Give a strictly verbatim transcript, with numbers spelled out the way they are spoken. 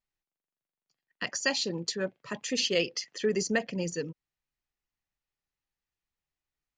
Accession to a patriciate through this mechanism